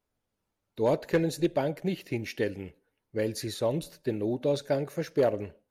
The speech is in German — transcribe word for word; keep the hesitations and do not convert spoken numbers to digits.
Dort können Sie die Bank nicht hinstellen, weil Sie sonst den Notausgang versperren.